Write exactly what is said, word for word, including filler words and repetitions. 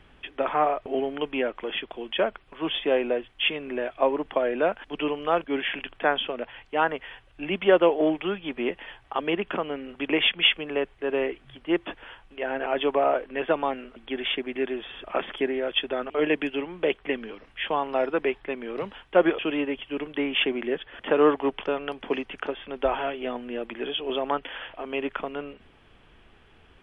daha olumlu bir yaklaşık olacak. Rusya ile, Çin ile, Avrupa ile bu durumlar görüşüldükten sonra. Yani Libya'da olduğu gibi Amerika'nın Birleşmiş Milletler'e gidip yani acaba ne zaman girişebiliriz askeri açıdan, öyle bir durumu beklemiyorum. Şu anlarda beklemiyorum. Tabii Suriye'deki durum değişebilir. Terör gruplarının politikasını daha iyi anlayabiliriz. O zaman Amerika'nın